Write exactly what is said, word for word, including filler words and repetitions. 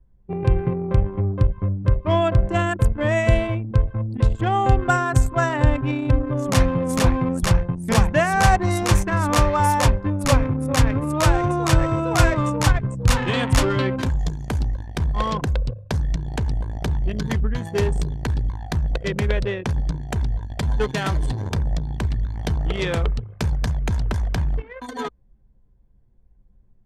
Lord, that's great to show my swaggy moves. Cause that is how I do. Swag, swag, swag, swag, swag, swag. Dance break. Uh. Didn't reproduce this. Okay, maybe I did. Still counts. Yeah.